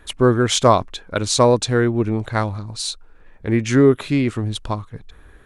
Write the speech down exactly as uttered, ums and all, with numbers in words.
Asperger stopped at a solitary wooden cowhouse, and he drew a key from his pocket.